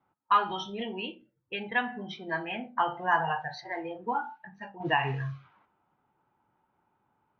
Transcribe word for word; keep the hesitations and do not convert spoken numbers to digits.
El dos mil vuit entra en funcionament el Pla de la tercera llengua en secundària.